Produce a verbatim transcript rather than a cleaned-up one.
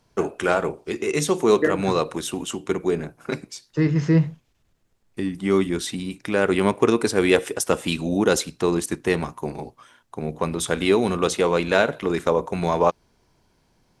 Claro, claro. E- e- Eso fue otra moda, pues su- súper buena. Sí, sí, sí. El yo-yo, sí, claro. Yo me acuerdo que sabía fi- hasta figuras y todo este tema, como, como cuando salió, uno lo hacía bailar, lo dejaba como abajo